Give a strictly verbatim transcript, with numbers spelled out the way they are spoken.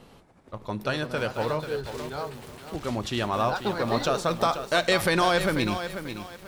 Los containers te dejo, bro. Uh, qué mochilla me ha dado. Uh, qué mocha. Salta. F, no, F mini.